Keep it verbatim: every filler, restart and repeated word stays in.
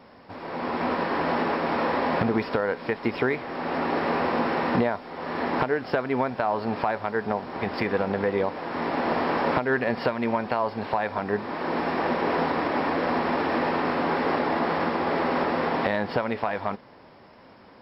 When did we start at fifty-three? Yeah, one hundred seventy-one thousand five hundred. No, you can see that on the video. one hundred seventy-one thousand five hundred. And seventy-five hundred.